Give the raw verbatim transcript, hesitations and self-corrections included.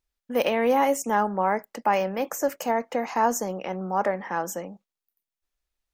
The area is now marked by a mix of character housing and modern housing.